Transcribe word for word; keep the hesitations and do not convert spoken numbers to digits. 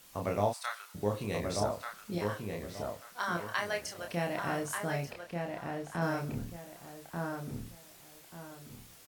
Um, but it all starts with working at yourself. Yeah. Working at yourself. Um, I like to look at it as um, like, like look at it as um, um, um